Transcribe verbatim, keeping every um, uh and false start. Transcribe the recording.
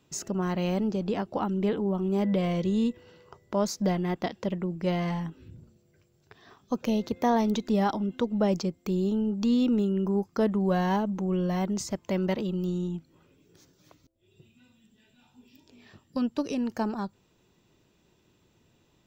kemarin, jadi aku ambil uangnya dari pos dana tak terduga. Oke, kita lanjut ya untuk budgeting di minggu kedua bulan September ini. Untuk income aku